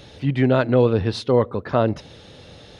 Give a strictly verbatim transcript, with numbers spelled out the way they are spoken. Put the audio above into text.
If you do not know the historical context,